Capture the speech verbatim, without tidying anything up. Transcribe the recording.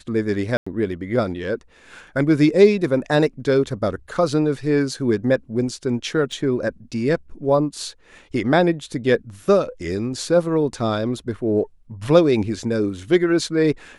that he hadn't really begun yet, and with the aid of an anecdote about a cousin of his who had met Winston Churchill at Dieppe once, he managed to get the in several times before blowing his nose vigorously